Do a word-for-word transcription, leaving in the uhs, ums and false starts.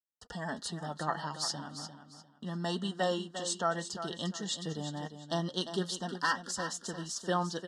the parents who loved art house cinema. You know, maybe they just started to get interested in it, and it gives them access to these films that